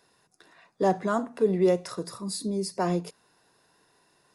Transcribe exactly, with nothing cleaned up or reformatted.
La plainte peut lui être transmise par écrit.